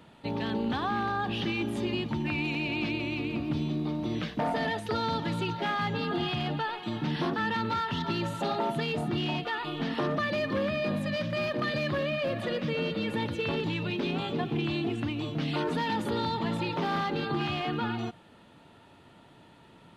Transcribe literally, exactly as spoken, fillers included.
Наши цветы заросло высекание неба, а ромашки, солнца и снега. Полевые цветы, полевые цветы, не затейливы, не капризны. Заросло высекание неба.